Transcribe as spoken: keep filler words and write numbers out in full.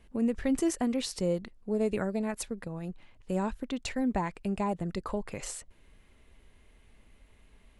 When the princes understood whither the Argonauts were going, they offered to turn back and guide them to Colchis.